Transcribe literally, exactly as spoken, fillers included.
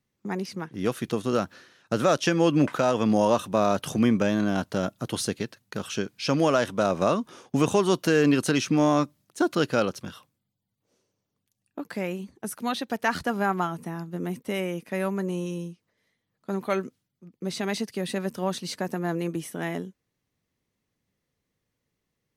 מה נשמע? יופי, טוב, תודה. אדוות, שם מאוד מוכר ומוערך בתחומים בהן את, את עוסקת, כך ששמעו עלייך בעבר, ובכל זאת נרצה לשמוע קצת רקע על עצמך. אוקיי, אז כמו שפתחת ואמרת, באמת כיום אני קודם כל משמשת כיושבת ראש לשכת המאמנים בישראל.